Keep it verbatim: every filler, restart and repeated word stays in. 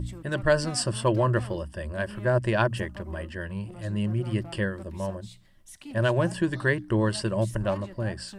In the presence of so wonderful a thing, I forgot the object of my journey and the immediate care of the moment, and I went through the great doors that opened on the place.